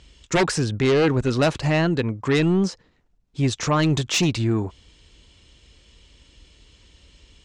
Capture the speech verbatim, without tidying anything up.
strokes his beard with his left hand and grins. He is trying to cheat you.